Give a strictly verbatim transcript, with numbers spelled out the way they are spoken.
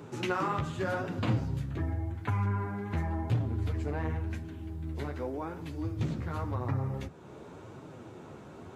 Nauseous, such an ass like a wild loose come on.